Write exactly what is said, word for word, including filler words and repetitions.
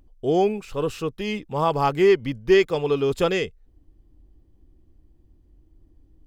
ওং সরস্বতী মহাভাগে বিদ্যে কমলোলোচনে।